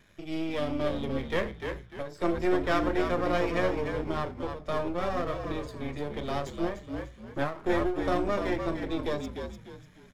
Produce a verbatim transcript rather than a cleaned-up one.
Limited. इस company में क्या बड़ी खबर आई है वो मैं आपको बताऊंगा और अपने इस वीडियो के लास्ट में मैं आपको ये भी बताऊंगा कि कंपनी कैसी